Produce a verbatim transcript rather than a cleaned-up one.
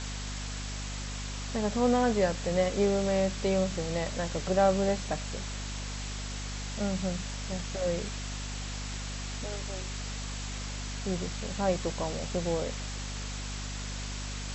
なんか東南アジアってね、有名って言いますよね。なんかグラブでしたっけ？うんうん。安い。うんうん。いいですよ。タイとかもすごい